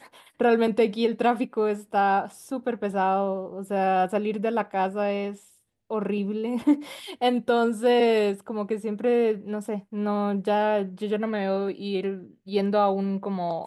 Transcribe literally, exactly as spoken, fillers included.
Realmente aquí el tráfico está súper pesado, o sea, salir de la casa es horrible. Entonces, como que siempre, no sé, no, ya, yo ya no me veo ir yendo a un como